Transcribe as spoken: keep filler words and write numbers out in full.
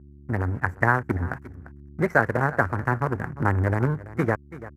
منم از دست بیرون رفت. یک ساعت بعد دستان تنها بودم. من ملانی دیگر